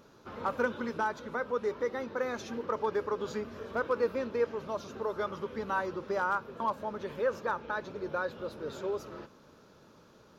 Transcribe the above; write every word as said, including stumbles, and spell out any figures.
A tranquilidade que vai poder pegar empréstimo para poder produzir, vai poder vender para os nossos programas do P N A E e do P A A. É uma forma de resgatar a dignidade para as pessoas.